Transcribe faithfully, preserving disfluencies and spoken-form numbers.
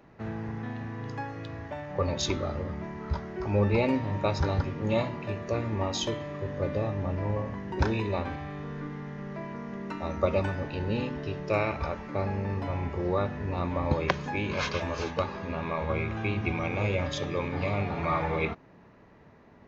koneksi baru. Kemudian langkah selanjutnya kita masuk kepada menu W LAN. Nah, pada menu ini kita akan membuat nama WiFi atau merubah nama WiFi, dimana yang sebelumnya nama WiFi